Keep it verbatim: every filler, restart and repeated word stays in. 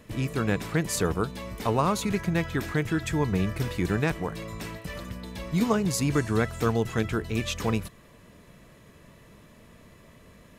Ethernet Print Server allows you to connect your printer to a main computer network. Uline Zebra Direct Thermal Printer H twenty-five